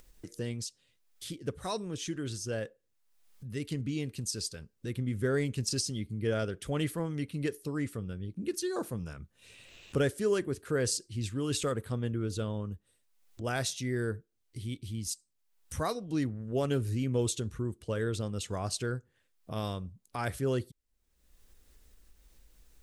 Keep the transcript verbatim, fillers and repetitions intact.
things. He, the problem with shooters is that they can be inconsistent. They can be very inconsistent. You can get either twenty from them, you can get three from them, you can get zero from them. But I feel like with Chris, he's really started to come into his own. Last year, he he's probably one of the most improved players on this roster. Um, I feel like